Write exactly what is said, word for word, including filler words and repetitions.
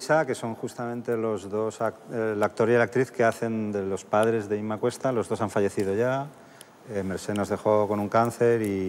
que son justamente los dos, el actor y la actriz que hacen de los padres de Inma Cuesta. Los dos han fallecido ya. Eh, Mercè nos dejó con un cáncer y